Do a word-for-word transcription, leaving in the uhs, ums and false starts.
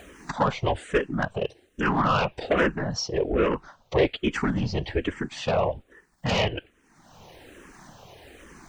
partial fit method. Now when I apply this, it will break each one of these into a different shell, and